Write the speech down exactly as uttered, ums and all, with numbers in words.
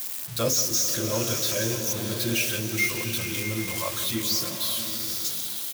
Das ist genau der Teil, wo mittelständische Unternehmen noch aktiv sind.